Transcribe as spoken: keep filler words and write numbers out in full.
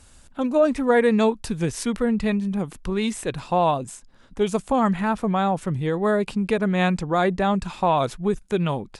I'm going to write a note to the superintendent of police at Hawes. There's a farm half a mile from here where I can get a man to ride down to Hawes with the note.